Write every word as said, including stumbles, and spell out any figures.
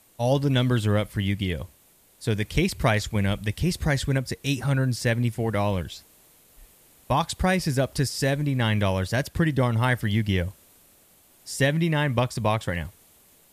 all the numbers are up for Yu-Gi-Oh! So the case price went up. The case price went up to eight hundred seventy-four dollars. Box price is up to seventy-nine dollars. That's pretty darn high for Yu-Gi-Oh! seventy-nine bucks a box right now.